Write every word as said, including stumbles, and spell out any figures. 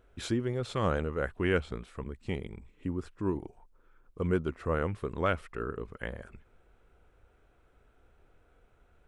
Receiving a sign of acquiescence from the king, he withdrew, amid the triumphant laughter of Anne.